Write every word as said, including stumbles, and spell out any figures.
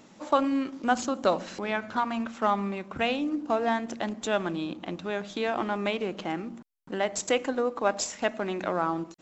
Von Masutov. We are coming from Ukraine, Poland and Germany, and we are here on a media camp. Let's take a look what's happening around.